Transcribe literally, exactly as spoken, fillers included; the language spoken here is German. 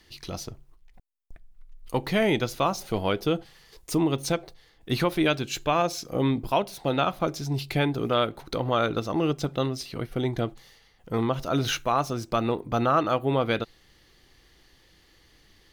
Klasse. Okay, das war's für heute zum Rezept. Ich hoffe, ihr hattet Spaß. Ähm, braut es mal nach, falls ihr es nicht kennt, oder guckt auch mal das andere Rezept an, was ich euch verlinkt habe. Ähm, macht alles Spaß. Also das Ban- Bananenaroma wäre das